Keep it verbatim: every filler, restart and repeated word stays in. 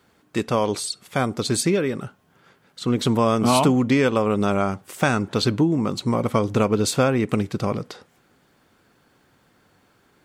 nittio-tals fantasy-serierna. Som liksom var en ja. stor del av den här fantasy-boomen som i alla fall drabbade Sverige på nittiotalet.